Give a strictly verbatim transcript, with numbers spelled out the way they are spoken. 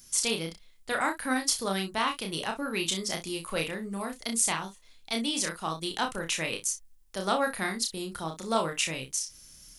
stated, there are currents flowing back in the upper regions at the equator north and south, and these are called the upper trades, the lower currents being called the lower trades.